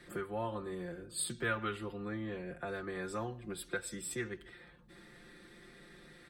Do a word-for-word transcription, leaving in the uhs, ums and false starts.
Vous pouvez voir, on est euh, superbe journée euh, à la maison. Je me suis placé ici avec